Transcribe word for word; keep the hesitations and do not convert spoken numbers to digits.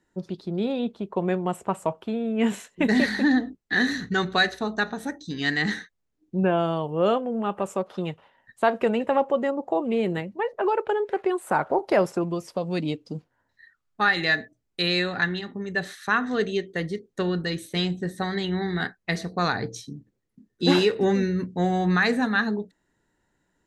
Um piquenique, comer umas paçoquinhas. Não pode faltar paçoquinha, né? Não, amo uma paçoquinha. Sabe que eu nem estava podendo comer, né? Mas agora parando para pensar, qual que é o seu doce favorito? Olha, eu, a minha comida favorita de todas, sem exceção nenhuma, é chocolate. E o, o mais amargo